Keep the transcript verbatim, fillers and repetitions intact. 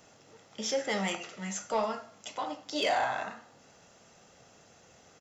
It's just that my my score cannot make it ah